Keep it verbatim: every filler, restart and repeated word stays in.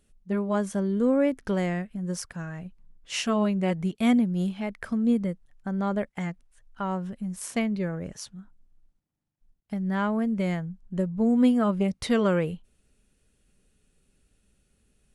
There was a lurid glare in the sky, showing that the enemy had committed another act of incendiarism. And now and then the booming of artillery